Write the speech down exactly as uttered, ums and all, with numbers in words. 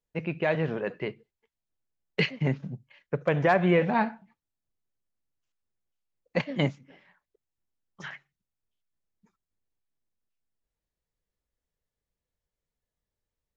की क्या जरूरत थी? तो पंजाबी है ना।